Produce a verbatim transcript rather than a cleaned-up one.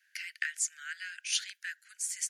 als Maler schrieb er Kunsthistorien